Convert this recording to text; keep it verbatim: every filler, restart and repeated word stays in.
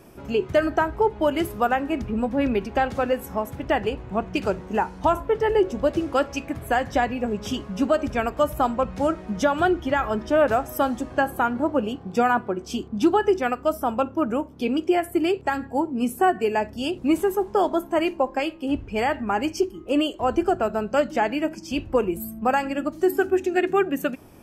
तेणु तांको police Balangir भीमभोई medical college hospital भर्ती करथिला। हॉस्पिटल युवती चिकित्सा जारी रही। युवती जनक संबलपुर जमनकिरा अंचल संजुक्ता सांढ बोली जना पड़ी। युवती जनक संबलपुर रु केमिति आसिले, तांको निशा देला किए, निशासक्त अवस्था पकाई केही फेरार मारिछि कि एनी अधिक तदंत जारी रखिछि पुलिस। बलांगीर गुप्तेश्वर पुष्टिंग रिपोर्ट विश्व।